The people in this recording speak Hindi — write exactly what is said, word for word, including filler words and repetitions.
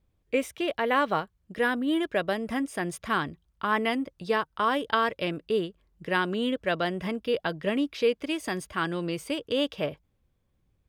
इसके अलावा ग्रामीण प्रबंधन संस्थान, आनंद या आई आर एम ए ग्रामीण प्रबंधन के अग्रणी क्षेत्रीय संस्थानों में से एक है।